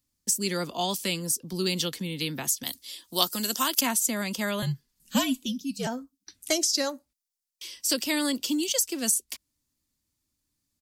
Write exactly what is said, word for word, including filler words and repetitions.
leader of all things Blue Angel Community Investment. Welcome to the podcast, Sarah and Carolyn. Hi, thank you, Jill. Thanks, Jill. So, Carolyn, can you just give us